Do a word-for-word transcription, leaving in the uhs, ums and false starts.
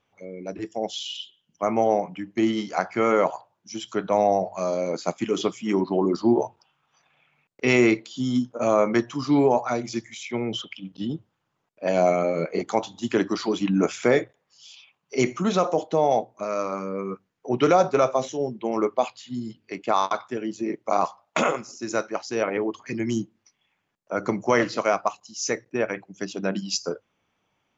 euh, la défense vraiment du pays à cœur, jusque dans euh, sa philosophie au jour le jour, et qui euh, met toujours à exécution ce qu'il dit, euh, et quand il dit quelque chose, il le fait. Et plus important, euh, au-delà de la façon dont le parti est caractérisé par ses adversaires et autres ennemis, euh, comme quoi il serait un parti sectaire et confessionnaliste,